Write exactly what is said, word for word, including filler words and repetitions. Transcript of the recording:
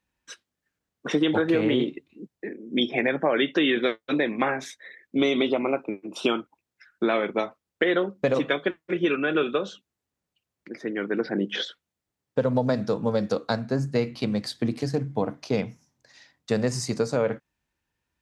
Ese siempre Ok. ha sido mi, mi género favorito y es donde más me, me llama la atención, la verdad. Pero si Pero, tengo que elegir uno de los dos, El Señor de los Anillos. pero momento, momento. Antes de que me expliques el por qué, yo necesito saber